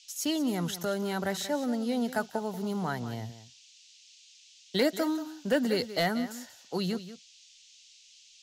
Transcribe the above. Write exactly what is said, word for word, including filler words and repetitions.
Ксением, что не обращала на нее никакого внимания. Летом Deadly End, уют.